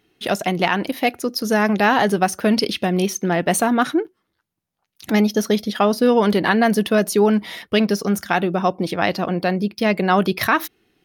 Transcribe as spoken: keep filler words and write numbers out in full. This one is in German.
durchaus ein Lerneffekt sozusagen da. Also was könnte ich beim nächsten Mal besser machen, wenn ich das richtig raushöre. Und in anderen Situationen bringt es uns gerade überhaupt nicht weiter. Und dann liegt ja genau die Kraft